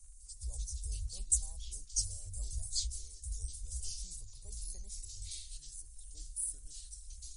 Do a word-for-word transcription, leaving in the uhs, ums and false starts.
Achieve a great finish.